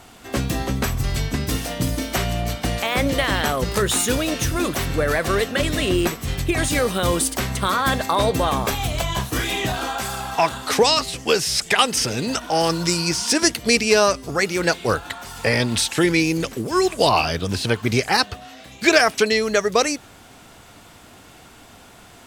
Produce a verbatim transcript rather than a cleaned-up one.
And now, pursuing truth wherever it may lead, here's your host, Todd Albaugh. Across Wisconsin on the Civic Media Radio Network and streaming worldwide on the Civic Media app. Good afternoon, everybody.